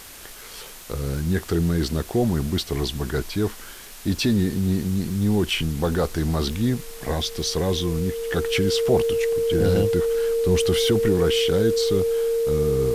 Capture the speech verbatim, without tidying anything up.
Некоторые мои знакомые, быстро разбогатев, и те не, не, не очень богатые мозги просто сразу у них как через форточку теряют uh-huh. их, потому что все превращается э,